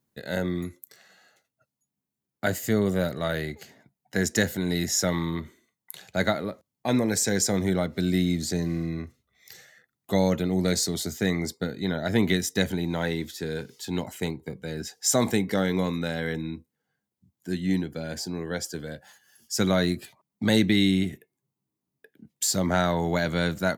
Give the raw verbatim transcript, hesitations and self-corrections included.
Um, I feel that like there's definitely some like I like, I'm not necessarily someone who like believes in God and all those sorts of things, but you know, I think it's definitely naive to to not think that there's something going on there in the universe and all the rest of it. So like maybe somehow or whatever that